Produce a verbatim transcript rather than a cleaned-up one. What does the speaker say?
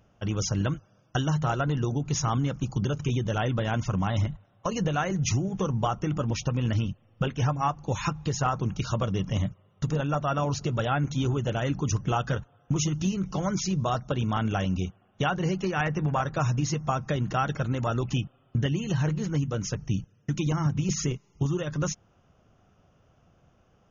अलैहि वसल्लम, अल्लाह ताला ने लोगों के सामने अपनी कुदरत के ये दलाइल बयान फरमाए हैं, और ये दलाइल झूठ और बातिल पर मुश्तमिल नहीं, बल्कि हम आपको हक के साथ उनकी खबर देते हैं। तो फिर अल्लाह ताला और उसके बयान किए हुए दलाइल को झुटलाकर मुशरिकीन कौन सी बात पर ईमान लाएंगे? याद रहे कि आयत मुबारका हदीस पाक का इनकार करने वालों की दलील हरगिज नहीं बन सकती, क्योंकि यहाँ हदीस से हुजूर अक़दस